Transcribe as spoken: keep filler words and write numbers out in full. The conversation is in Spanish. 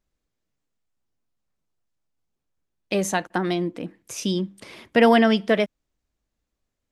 Exactamente, sí. Pero bueno, Víctor,